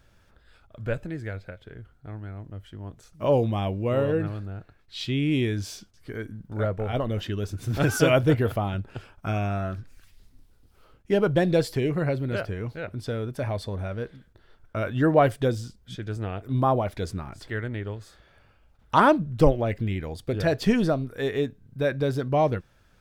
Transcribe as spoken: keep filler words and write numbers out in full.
Bethany's got a tattoo. I don't mean I don't know if she wants. Oh my word! Knowing that she is rebel. I, I don't know if she listens to this, so I think you're fine. Uh, yeah, but Ben does too. Her husband does yeah, too, yeah. And so that's a household habit. Uh, your wife does. She does not. My wife does not. Scared of needles. I don't like needles, but yeah. tattoos. I'm it, it that doesn't bother.